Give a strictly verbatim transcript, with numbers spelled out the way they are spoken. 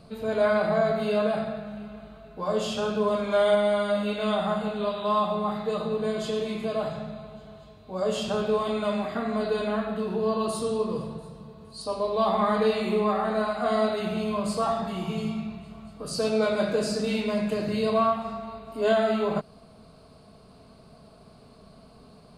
فلا هادي له وأشهد أن لا إله إلا الله وحده لا شريك له وأشهد أن محمدًا عبده ورسوله صلى الله عليه وعلى آله وصحبه وسلم تسليما كثيرا. يا أيها